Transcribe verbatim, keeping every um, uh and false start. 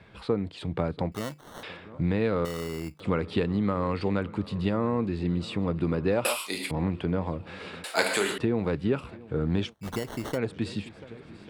personnes qui sont pas à temps plein, mais euh, qui, voilà, qui animent un journal quotidien, des émissions hebdomadaires, et qui ont vraiment une teneur euh, actualité, on va dire. Euh, mais je crois que c'est ça la spécificité.